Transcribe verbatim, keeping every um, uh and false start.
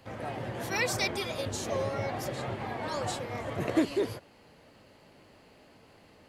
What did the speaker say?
First I did it in shorts. No shirt.